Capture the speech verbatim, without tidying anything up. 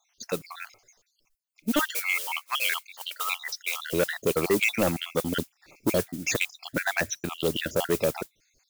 Nagyon jó, nagyon jó, csak az egész kérdőzettek a végén, nem mondom, hogy lehet, hogy nem egyszerű dolog ilyen szállítát,